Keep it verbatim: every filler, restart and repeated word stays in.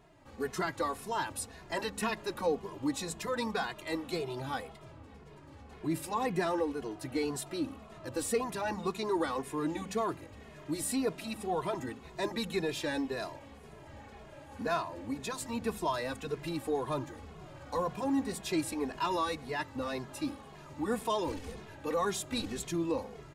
Retract our flaps and attack the Cobra, which is turning back and gaining height. We fly down a little to gain speed, at the same time looking around for a new target. We see a P four hundred and begin a Chandelle. Now, we just need to fly after the P four hundred. Our opponent is chasing an Allied Yak nine T. We're following him, but our speed is too low.